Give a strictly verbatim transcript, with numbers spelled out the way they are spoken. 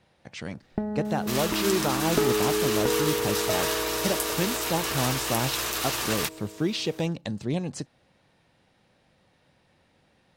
Get that luxury vibe without the luxury price tag. Hit up quince.com slash upgrade for free shipping and three hundred sixty